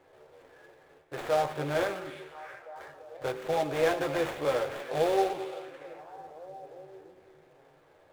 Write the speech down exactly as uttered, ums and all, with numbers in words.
this afternoon that form the end of this verse. All